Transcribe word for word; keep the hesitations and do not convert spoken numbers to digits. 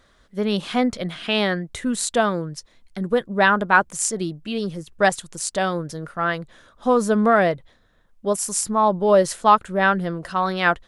Then he hent in hand two stones, and went round about the city, beating his breast with the stones, and crying, Ho Zimmurid, whilst the small boys flocked round him, calling out,